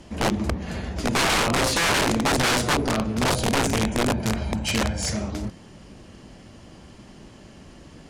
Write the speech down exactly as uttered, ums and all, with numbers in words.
La passione di cui stiamo ascoltando il nostro presidente del P C S.